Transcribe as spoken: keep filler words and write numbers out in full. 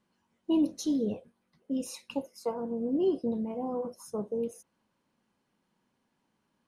Inekkiyen, yessefk ad sɛun nnig n mraw tsḍis.